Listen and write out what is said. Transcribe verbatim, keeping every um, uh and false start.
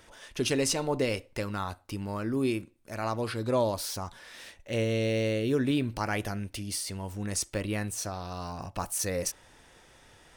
Cioè ce le siamo dette un attimo e lui era la voce grossa e io lì imparai tantissimo, fu un'esperienza pazzesca.